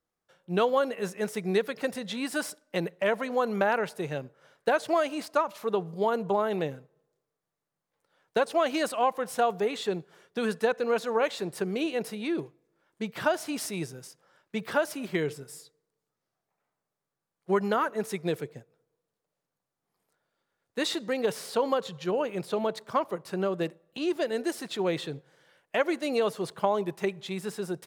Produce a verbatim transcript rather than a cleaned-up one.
No one is insignificant to Jesus, and everyone matters to him. That's why he stops for the one blind man. That's why he has offered salvation through his death and resurrection to me and to you, because he sees us, because he hears us. We're not insignificant. This should bring us so much joy and so much comfort to know that even in this situation, everything else was calling to take Jesus' attention.